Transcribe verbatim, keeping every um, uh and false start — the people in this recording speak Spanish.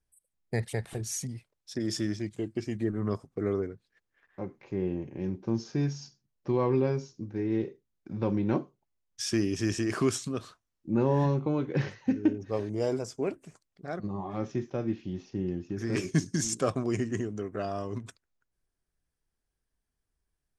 Sí, sí, sí, sí, creo que sí tiene un ojo color de la... Ok, entonces tú hablas de dominó. Sí, sí, sí, justo. No, ¿cómo que? Es la habilidad de la suerte, claro. No, sí está difícil, sí está Sí, difícil. está muy underground.